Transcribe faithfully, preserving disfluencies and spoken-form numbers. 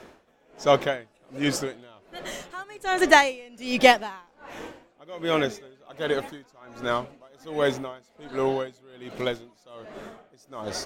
It's okay. I'm used to it now. How many times a day do you get that? I got to be honest, I get it a few times now. But it's always nice. People are always really pleasant, so it's nice.